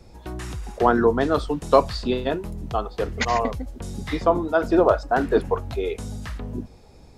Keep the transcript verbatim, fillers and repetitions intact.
cuando menos un top cien, no, no es cierto, no, sí son, han sido bastantes, porque